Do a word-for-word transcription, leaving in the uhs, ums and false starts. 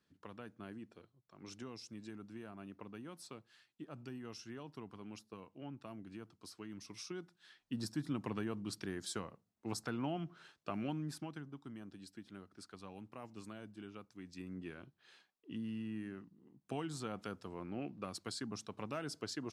продать на Авито. Там ждешь неделю-две, она не продается, и отдаешь риэлтору, потому что он там где-то по своим шуршит и действительно продает быстрее. Все. В остальном, там он не смотрит документы, действительно, как ты сказал. Он, правда, знает, где лежат твои деньги. И пользы от этого, ну, да, спасибо, что продали, спасибо,